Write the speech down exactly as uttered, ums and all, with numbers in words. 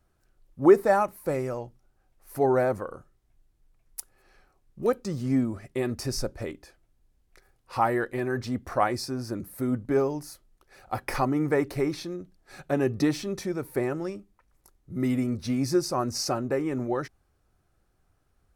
without fail, forever. What do you anticipate? Higher energy prices and food bills? A coming vacation? An addition to the family? Meeting Jesus on Sunday in worship?